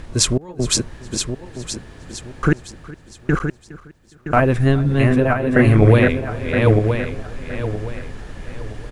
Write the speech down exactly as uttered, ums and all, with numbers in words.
This world is this world is pretty side of him and bring him away, away, away, away.